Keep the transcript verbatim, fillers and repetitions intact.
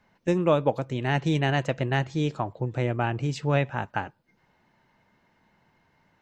ซึ่งโดยปกติหน้าที่นั้นอาจจะเป็นหน้าที่ของคุณพยาบาลที่ช่วยผ่าตัด